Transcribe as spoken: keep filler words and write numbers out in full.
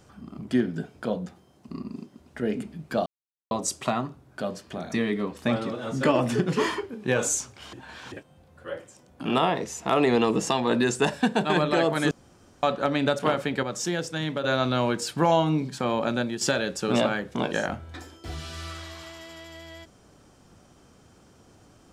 Gud, God. Mm. Drake, God. God's plan. God's plan. There you go. Thank Final you. Answer. God. Yes. Yeah. Correct. Nice. I don't even know the song, but just that. No, but like when it's, I mean, that's why I think about Sia's name, but then I know it's wrong. So, and then you said it, so it's yeah. like, nice. Yeah.